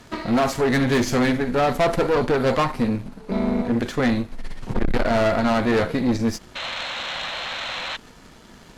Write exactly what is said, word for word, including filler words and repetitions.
And that's what you're going to do. So if I put a little bit of a backing in between, you get uh, an idea. I keep using this.